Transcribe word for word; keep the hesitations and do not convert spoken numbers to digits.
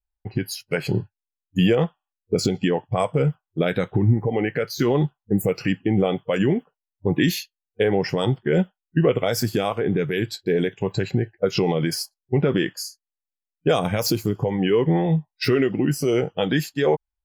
Kids sprechen. Wir, das sind Georg Pape, Leiter Kundenkommunikation im Vertrieb Inland bei Jung, und ich, Elmo Schwandke, über dreißig Jahre in der Welt der Elektrotechnik als Journalist unterwegs. Ja, herzlich willkommen, Jürgen. Schöne Grüße an dich, Georg.